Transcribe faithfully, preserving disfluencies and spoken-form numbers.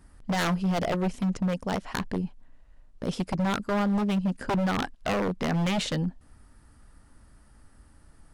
Now he had everything to make life happy. But he could not go on living. He could not. Oh, damnation!